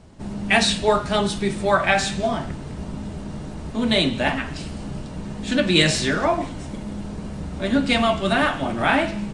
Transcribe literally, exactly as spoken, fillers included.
S four comes before S one. Who named that? Shouldn't it be S zero? I mean, who came up with that one, right?